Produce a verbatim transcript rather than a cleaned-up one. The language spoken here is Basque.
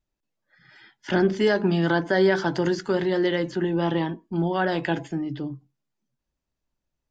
Frantziak migratzaileak jatorrizko herrialdera itzuli beharrean, mugara ekartzen ditu.